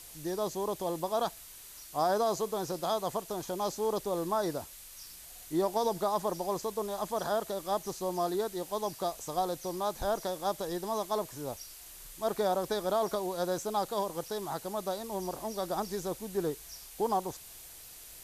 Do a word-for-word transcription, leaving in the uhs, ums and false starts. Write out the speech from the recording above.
ديدا سورة البقرة آيات صدن سدحات أفرتن شنا سورة المائدة يقضب كأفر بقول صدن أفر حير كإقامة الصوماليات يقضب كسقال التمنات حير كإقامة عيد ماذا قلب كذا مركي أركتي غرالك وإذا سنة كهر قرتي محكمة إنه مرحوم كعنتي سكودلي كنا رفت